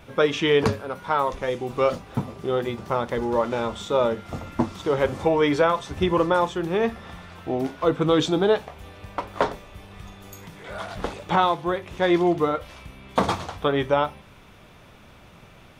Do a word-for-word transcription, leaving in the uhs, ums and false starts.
a base unit and a power cable, but we don't need the power cable right now. So let's go ahead and pull these out. So the keyboard and mouse are in here. We'll open those in a minute. Power brick cable, but don't need that.